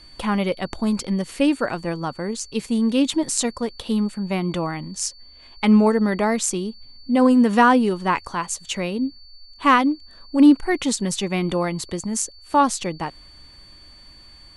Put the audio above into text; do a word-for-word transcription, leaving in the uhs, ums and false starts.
counted it a point in the favor of their lovers if the engagement circlet came from Van Doren's, and Mortimer Darcy, knowing the value of that class of trade, had, when he purchased Mister Van Doren's business, fostered that